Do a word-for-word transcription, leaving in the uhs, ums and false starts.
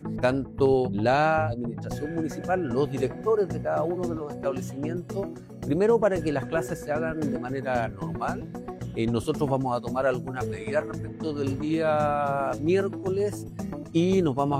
tanto la administración municipal, los directores de cada uno de los establecimientos, primero para que las clases se hagan de manera normal. Eh, nosotros vamos a tomar algunas medidas respecto del día miércoles y nos vamos a